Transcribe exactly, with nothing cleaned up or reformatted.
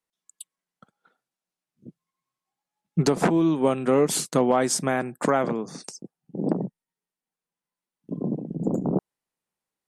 The fool wanders, the wise man travels.